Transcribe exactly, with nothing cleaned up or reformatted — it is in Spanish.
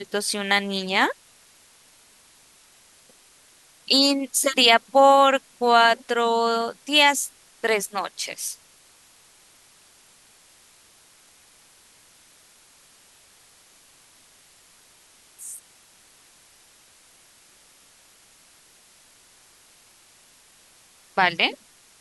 adultos y una niña. Y sería por cuatro días, tres noches. ¿Vale?